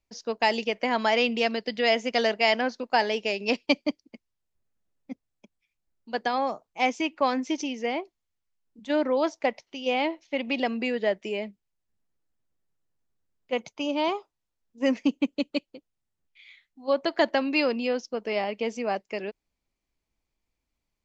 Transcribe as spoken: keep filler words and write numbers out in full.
उसको काली कहते हैं, हमारे इंडिया में तो जो ऐसे कलर का है ना उसको काला ही कहेंगे। बताओ, ऐसी कौन सी चीज है जो रोज कटती है फिर भी लंबी हो जाती है? कटती है जिंदगी। वो तो खत्म भी होनी है उसको तो यार, कैसी बात कर रहे हो।